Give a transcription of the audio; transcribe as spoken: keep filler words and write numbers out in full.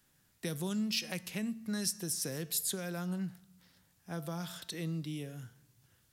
Der Wunsch, Erkenntnis des Selbst zu erlangen, erwacht in dir.